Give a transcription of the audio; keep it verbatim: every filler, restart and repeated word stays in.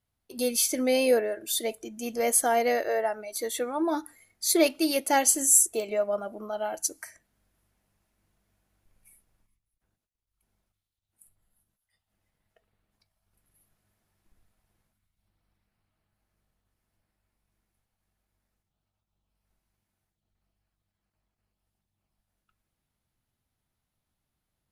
geliştirmeye yoruyorum. Sürekli dil vesaire öğrenmeye çalışıyorum ama sürekli yetersiz geliyor bana bunlar artık.